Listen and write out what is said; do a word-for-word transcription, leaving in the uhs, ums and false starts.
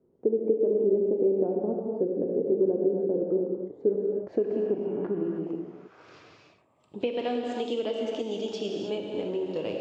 तुम इसके चमकीले सफ़ेद दांत बहुत खूबसूरत लगते थे। गुलाबी रुखसारों पर सुर्खी खुली हुई थी। बेपनाह हंसने की वजह से इसकी नीली छील में नमी उतर आई।